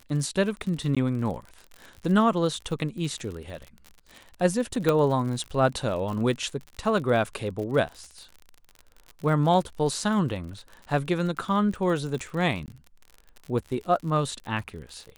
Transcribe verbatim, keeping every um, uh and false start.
Instead of continuing north, the Nautilus took an easterly heading, as if to go along this plateau on which the telegraph cable rests, where multiple soundings have given the contours of the terrain with the utmost accuracy.